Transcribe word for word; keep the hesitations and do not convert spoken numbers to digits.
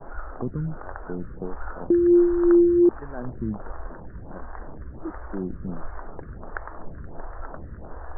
Potom foi posto delante